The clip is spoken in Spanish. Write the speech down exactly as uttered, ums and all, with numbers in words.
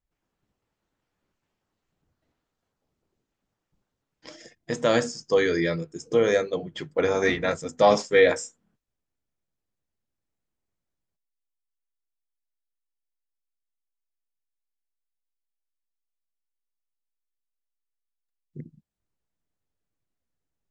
Esta vez te estoy odiando, te estoy odiando mucho por esas adivinanzas, todas feas.